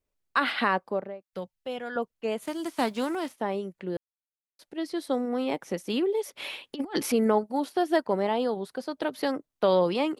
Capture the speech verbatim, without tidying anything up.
Ajá, correcto, pero lo que es el desayuno está incluido. Los precios son muy accesibles. Igual, si no gustas de comer ahí o buscas otra opción, todo bien.